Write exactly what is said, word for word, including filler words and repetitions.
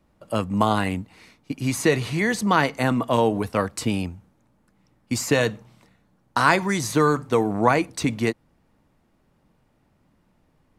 of mine. He, he said, here's my M O with our team. He said, I reserve the right to get